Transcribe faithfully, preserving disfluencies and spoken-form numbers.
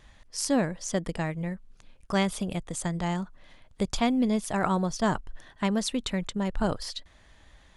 "Sir," said the gardener, glancing at the sundial, "the ten minutes are almost up. I must return to my post."